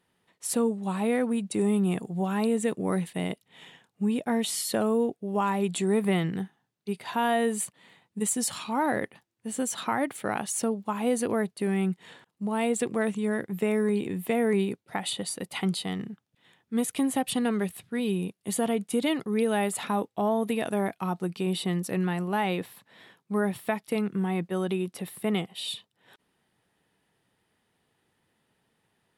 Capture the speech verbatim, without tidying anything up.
So why are we doing it? Why is it worth it? We are so why driven because this is hard. This is hard for us. So why is it worth doing? Why is it worth your very, very precious attention? Misconception number three is that I didn't realize how all the other obligations in my life were affecting my ability to finish.